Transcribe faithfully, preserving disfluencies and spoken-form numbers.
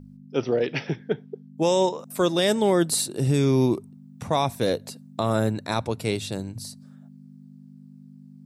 That's right. Well, for landlords who profit on applications,